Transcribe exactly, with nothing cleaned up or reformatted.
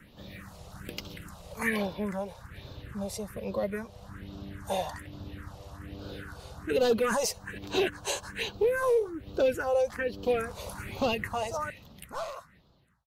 Oh, hold on. Let me see if I can grab him. Oh. Look at that, guys. Woo! Those are catch point. Right, guys.